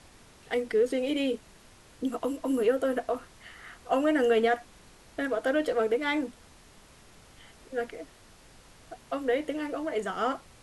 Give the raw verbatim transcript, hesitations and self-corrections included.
Anh cứ suy nghĩ đi. Nhưng mà ông ông người yêu tôi là ông ấy là người Nhật, nên bọn tôi nói chuyện bằng tiếng Anh. Là cái, ông đấy tiếng Anh ông lại dở.